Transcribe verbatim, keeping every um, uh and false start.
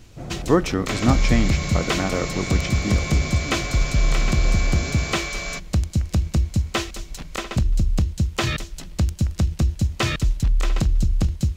Virtue is not changed by the matter with which it deals.